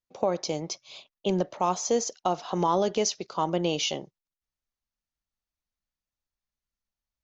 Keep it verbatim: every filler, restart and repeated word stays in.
important in the process of homologous recombination.